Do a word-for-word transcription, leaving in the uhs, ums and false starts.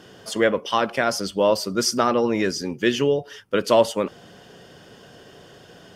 So we have a podcast as well. So this not only is in visual, but it's also an